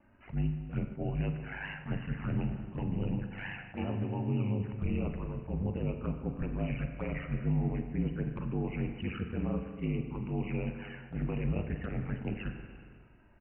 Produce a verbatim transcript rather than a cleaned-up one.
Mitkä pohjat näissä sanokommuilla. Главного выезда приятного погода, как поприбавляє перший зимовий тиждень, продовжує тішити нас і продовжує зберігатися на захисті.